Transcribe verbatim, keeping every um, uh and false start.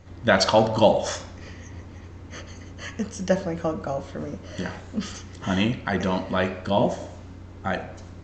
That's called golf. It's definitely called golf for me. Yeah. Honey, I don't like golf. I